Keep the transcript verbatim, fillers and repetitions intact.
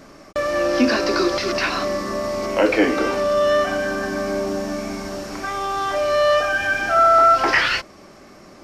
You got to go too, Tom. I can't go.